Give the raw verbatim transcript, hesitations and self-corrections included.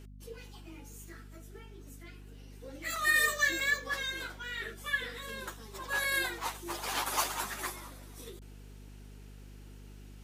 She might get them to stop. That's very distracting. Well, you're